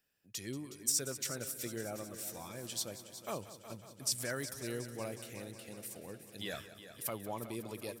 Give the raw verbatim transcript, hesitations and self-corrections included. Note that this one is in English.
do instead of trying to figure it out on the fly. I was just like, oh, I'm, it's very clear what I can and can't afford. And yeah. if I want to be able to get